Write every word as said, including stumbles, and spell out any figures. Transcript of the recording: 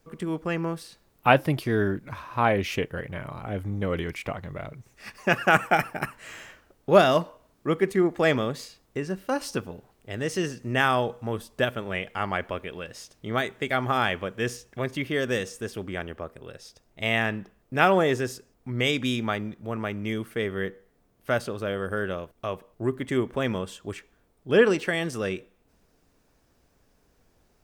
to a Plamos? I think you're high as shit right now. I have no idea what you're talking about. Well, Ruka to Plamos is a festival. And this is now most definitely on my bucket list. You might think I'm high, but this once you hear this, this will be on your bucket list. And not only is this maybe my one of my new favorite festivals I've ever heard of, of Ruka to Plamos, which literally translate